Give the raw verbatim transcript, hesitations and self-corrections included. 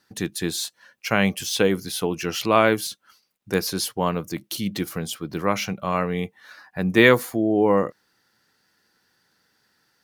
It is trying to save the soldiers' lives. This is one of the key differences with the Russian army, and therefore